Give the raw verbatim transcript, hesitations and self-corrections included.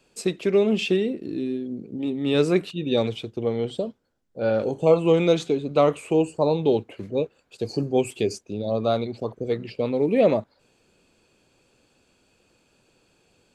Sekiro'nun şeyi e, Mi- Miyazaki'ydi yanlış hatırlamıyorsam. E, o tarz oyunlar işte, işte Dark Souls falan da o türde. İşte full boss kestiğin arada hani ufak tefek düşmanlar oluyor ama